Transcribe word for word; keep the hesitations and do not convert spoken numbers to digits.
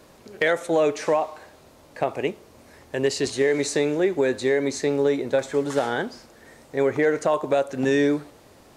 Airflow Truck Company. And this is Jeremy Singley with Jeremy Singley Industrial Designs. And we're here to talk about the new